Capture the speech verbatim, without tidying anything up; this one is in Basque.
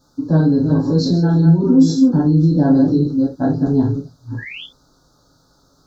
talde profesionalei buruz ari dira beti gertakariak.